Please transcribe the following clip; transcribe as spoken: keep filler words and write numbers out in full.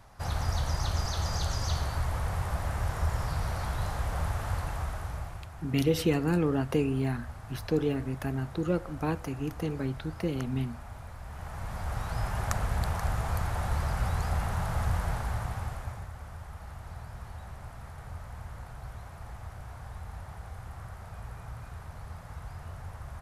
Berezia da lorategia, historiak eta naturak bat egiten baitute hemen.